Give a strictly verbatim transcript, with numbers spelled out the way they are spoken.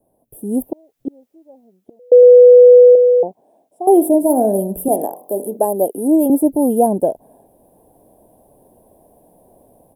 皮肤也是个很重要。鲨鱼身上的鳞片啊，跟一般的鱼鳞是不一样的。